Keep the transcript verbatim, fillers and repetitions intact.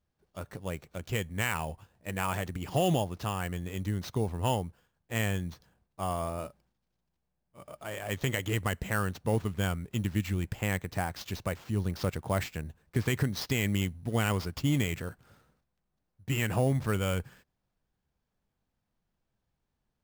a, like a kid now, and now I had to be home all the time and, and doing school from home. And uh, I, I think I gave my parents, both of them, individually panic attacks just by fielding such a question, because they couldn't stand me when I was a teenager being home for the